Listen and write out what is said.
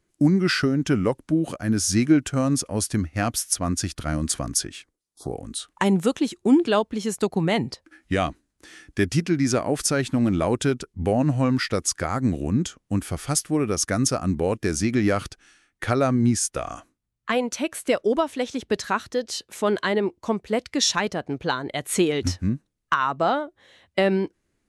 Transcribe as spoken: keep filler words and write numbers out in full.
ungeschönte Logbuch eines Segelturns aus dem Herbst zweitausenddreiundzwanzig vor uns. Ein wirklich unglaubliches Dokument. Ja. Der Titel dieser Aufzeichnungen lautet Bornholm statt Skagenrund und verfasst wurde das Ganze an Bord der Segelyacht Kalamista. Ein Text, der oberflächlich betrachtet von einem komplett gescheiterten Plan erzählt. Mhm. Aber ähm,